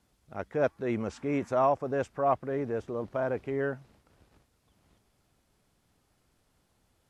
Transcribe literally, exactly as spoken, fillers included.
I cut the mesquites off of this property, this little paddock here.